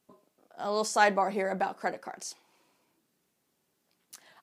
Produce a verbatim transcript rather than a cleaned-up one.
a little sidebar here about credit cards.